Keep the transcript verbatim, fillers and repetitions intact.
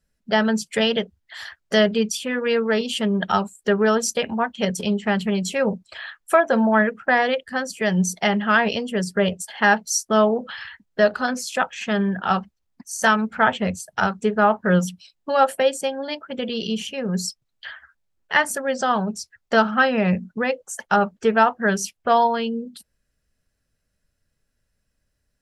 demonstrated the deterioration of the real estate market in twenty twenty-two. Furthermore, credit constraints and high interest rates have slowed the construction of some projects of developers who are facing liquidity issues. As a result, the higher risks of developers falling